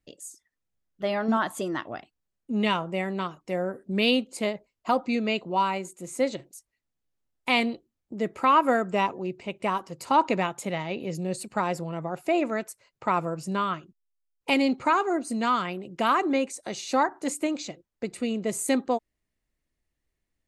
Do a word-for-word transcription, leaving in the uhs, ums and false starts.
They are not seen that way. No, they're not. They're made to help you make wise decisions. And the proverb that we picked out to talk about today is, no surprise, one of our favorites, Proverbs nine. And in Proverbs nine, God makes a sharp distinction between the simple